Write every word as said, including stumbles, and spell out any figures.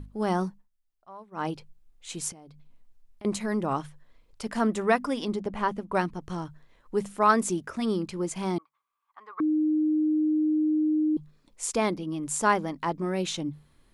"Well, all right," she said, and turned off, to come directly into the path of Grandpapa, with Phronsie clinging to his hand, and the standing in silent admiration.